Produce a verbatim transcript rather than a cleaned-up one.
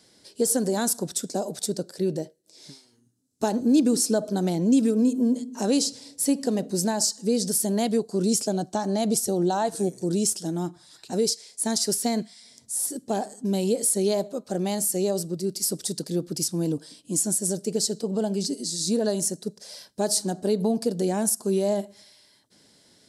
Jaz sem dejansko občutila občutek krivde. Pa ni bil slab namen, ni bil, ni, a veš, sej, ko me poznaš, veš, da se ne bi okoristila na ta, ne bi se v lifeu okoristila, no. A veš, sam še vsem, pa me je, se je, pri meni se je vzbudil tisto občutek krive poti smo imeli. In sem se zaradi tega še toliko bolj angažirala in se tudi pač naprej bom, ker dejansko je,